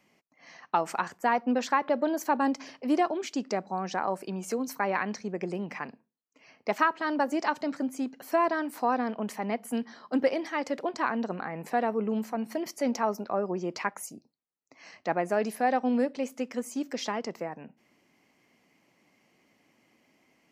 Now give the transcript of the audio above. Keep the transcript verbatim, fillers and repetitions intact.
Auf acht Seiten beschreibt der Bundesverband, wie der Umstieg der Branche auf emissionsfreie Antriebe gelingen kann. Der Fahrplan basiert auf dem Prinzip Fördern, Fordern und Vernetzen und beinhaltet unter anderem ein Fördervolumen von fünfzehntausend Euro je Taxi. Dabei soll die Förderung möglichst degressiv gestaltet werden.